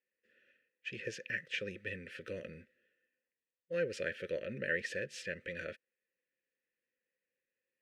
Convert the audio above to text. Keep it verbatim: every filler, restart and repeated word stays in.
She has actually been forgotten. Why was I forgotten? Mary said, stamping her